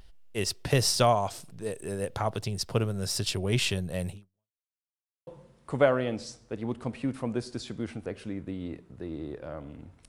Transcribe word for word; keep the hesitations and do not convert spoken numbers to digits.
is pissed off that, that Palpatine's put him in this situation, and he covariance that you would compute from this distribution is actually the the um,